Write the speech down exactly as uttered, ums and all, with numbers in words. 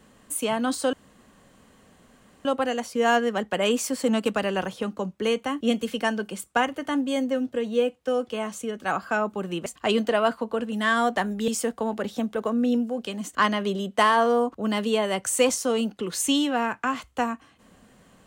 no solo para la ciudad de Valparaíso, sino que para la región completa, identificando que es parte también de un proyecto que ha sido trabajado por diversos. Hay un trabajo coordinado también, como por ejemplo con Minbu, quienes han habilitado una vía de acceso inclusiva hasta